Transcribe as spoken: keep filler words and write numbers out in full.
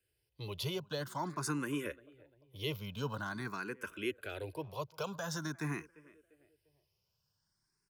مجھے یہ plate form پسند نہیں ہے۔ یہ ویڈیو بنانے والے تخلیق کاروں کو بہت کم پیسے دیتے ہیں۔